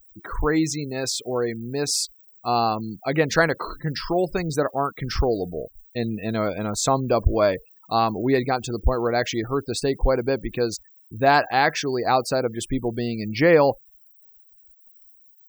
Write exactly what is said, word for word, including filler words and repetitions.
craziness or a miss, um, again, trying to c- control things that aren't controllable in, in, a, in a summed up way. Um, we had gotten to the point where it actually hurt the state quite a bit because that actually, outside of just people being in jail,